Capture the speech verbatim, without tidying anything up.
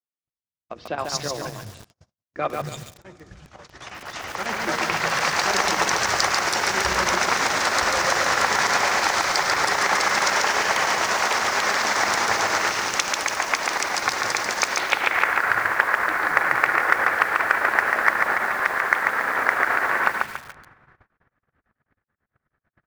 of South Carolina. Governor. Thank you.